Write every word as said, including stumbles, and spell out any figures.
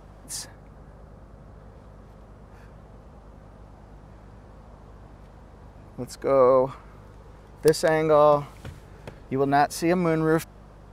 Let's go this angle. You will not see a moonroof.